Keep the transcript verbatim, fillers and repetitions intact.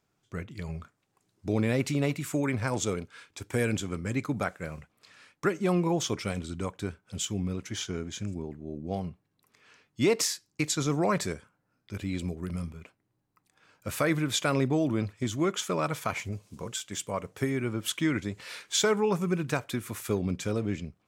Brett Young. Born in eighteen eighty-four in Halesowen to parents of a medical background, Brett Young also trained as a doctor and saw military service in World War One. Yet, it's as a writer that he is more remembered. A favourite of Stanley Baldwin, his works fell out of fashion, but despite a period of obscurity, several have been adapted for film and television,